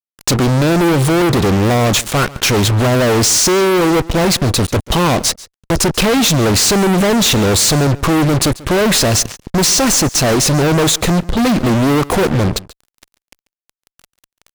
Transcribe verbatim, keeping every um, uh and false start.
to be mainly avoided in large factories where there is serial replacement of the parts, but occasionally some invention or some improvement of process necessitates an almost completely new equipment.